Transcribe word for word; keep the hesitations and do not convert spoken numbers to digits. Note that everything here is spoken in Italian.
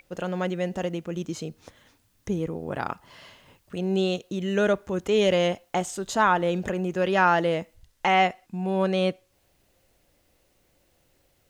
potranno mai diventare dei politici per ora. Quindi il loro potere è sociale, è imprenditoriale, è monetario.